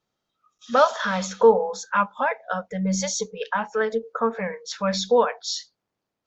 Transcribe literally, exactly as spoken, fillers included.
Both high schools are part of the Mississippi Athletic Conference for sports.